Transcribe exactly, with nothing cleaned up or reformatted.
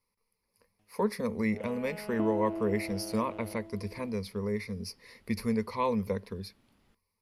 Fortunately, elementary row operations do not affect the dependence relations between the column vectors.